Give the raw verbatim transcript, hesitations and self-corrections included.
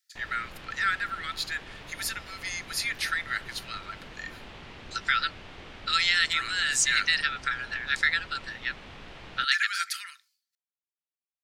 in your mouth. But yeah, I never watched it. He was in a movie. Was he in Trainwreck as well, I believe? Luke Bryan? Oh yeah, he Bryan, was. Yeah. He did have a part in there. I forgot about that, yep. I like and it was a total